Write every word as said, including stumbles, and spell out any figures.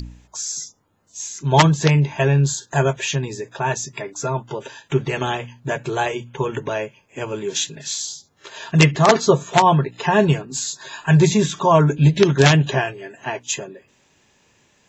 Mount Saint Helens eruption is a classic example to deny that lie told by evolutionists. And it also formed canyons, and this is called Little Grand Canyon actually.